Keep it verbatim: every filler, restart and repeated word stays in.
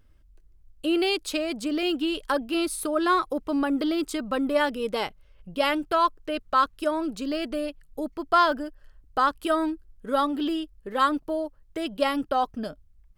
इ'नें छे जि'लें गी अग्गें सोलां उपमंडलें च बंडेआ गेदा ऐ, गैंगटौक ते पाक्यौंग जि'ले दे उपभाग पाक्यौंग, रौंगली, रांगपो ते गैंगटौक न।